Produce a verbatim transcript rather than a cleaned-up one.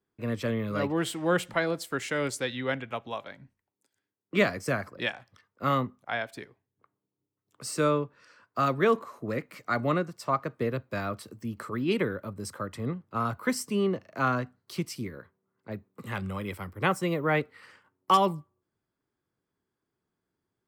gonna genuinely like. The worst worst pilots for shows that you ended up loving. Yeah, exactly. Yeah. Um, I have too. So, uh, real quick, I wanted to talk a bit about the creator of this cartoon, uh, Christine uh, Kittier. I have no idea if I'm pronouncing it right. I'll